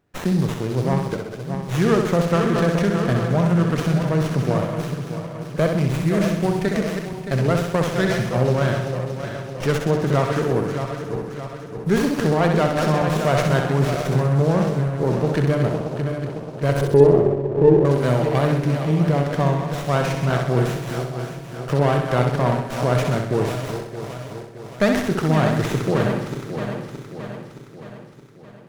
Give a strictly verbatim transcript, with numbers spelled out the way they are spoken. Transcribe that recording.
seamlessly with Okta. Zero trust architecture and one hundred percent price compliance. That means fewer support tickets and less frustration all around. Just what the doctor ordered. Visit collide.com slash MacWizard to learn more or book a demo. That's O-L-I-D-E dot com slash MacWizard. Collide.com slash MacWizard. Thanks to Collide for supporting.